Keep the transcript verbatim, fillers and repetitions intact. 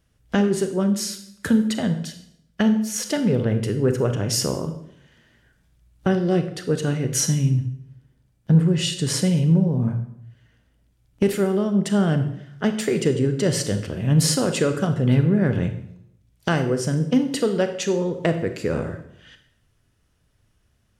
I was at once content and stimulated with what I saw. I liked what I had seen and wished to see more. Yet for a long time I treated you distantly and sought your company rarely. I was an intellectual epicure.